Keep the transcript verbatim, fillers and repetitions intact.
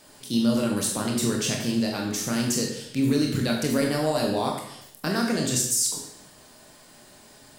email that I'm responding to or checking that I'm trying to be really productive right now while I walk, I'm not going to just